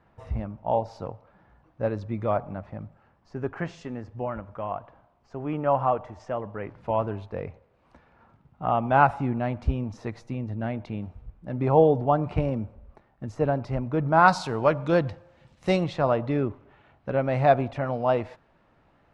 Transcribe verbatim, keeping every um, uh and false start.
him also that is begotten of him. So the Christian is born of God. So we know how to celebrate Father's Day. Uh, Matthew nineteen, sixteen to nineteen. And behold, one came and said unto him, Good master, what good thing shall I do that I may have eternal life?